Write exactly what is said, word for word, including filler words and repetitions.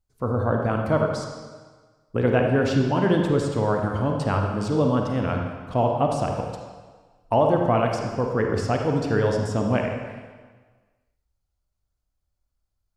for her hardbound covers. Later that year, she wandered into a store in her hometown of Missoula, Montana called Upcycled. All of their products incorporate recycled materials in some way.